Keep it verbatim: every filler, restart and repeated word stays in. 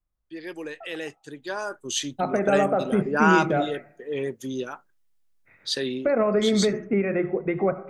spiegevole elettrica, così tu la prendi, la riapri e, e via. Sei, Però devi sì, investire sì. dei, dei